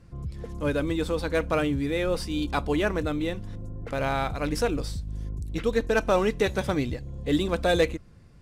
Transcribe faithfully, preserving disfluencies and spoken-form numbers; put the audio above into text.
donde también yo suelo sacar para mis videos y apoyarme también para realizarlos. ¿Y tú qué esperas para unirte a esta familia? El link va a estar en la descripción.